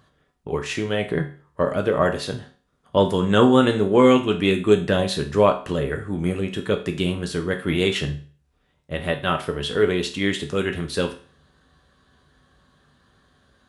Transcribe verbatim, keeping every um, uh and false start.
or shoemaker, or other artisan, although no one in the world would be a good dice or draught player who merely took up the game as a recreation, and had not from his earliest years devoted himself